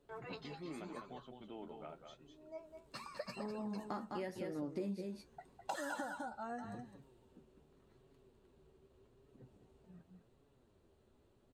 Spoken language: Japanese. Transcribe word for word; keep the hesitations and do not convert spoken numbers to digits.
岐阜にまた高速道路があるし。あ、いや、その電車。